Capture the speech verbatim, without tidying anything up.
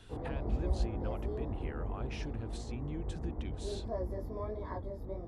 Had Livesey not been here, I should have seen you to the deuce. Because this morning I've just been